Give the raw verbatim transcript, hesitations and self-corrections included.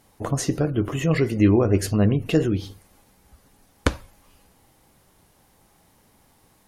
principal de plusieurs jeux vidéo avec son ami Kazooie.